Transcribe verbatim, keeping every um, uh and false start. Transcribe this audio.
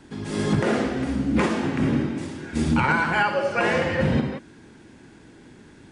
I have a saying.